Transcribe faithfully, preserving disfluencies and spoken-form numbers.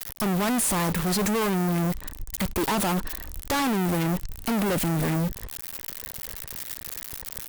On one side was a drawing room, at the other, dining room and living room.